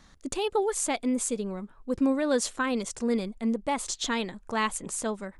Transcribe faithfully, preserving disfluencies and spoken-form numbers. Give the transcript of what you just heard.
The table was set in the sitting room, with Marilla's finest linen and the best china, glass, and silver.